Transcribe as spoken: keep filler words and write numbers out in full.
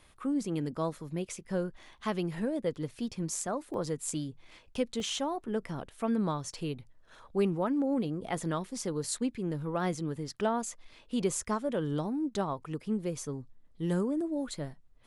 cruising in the Gulf of Mexico, having heard that Lafitte himself was at sea, kept a sharp lookout from the masthead. When one morning, as an officer was sweeping the horizon with his glass, he discovered a long, dark-looking vessel, low in the water.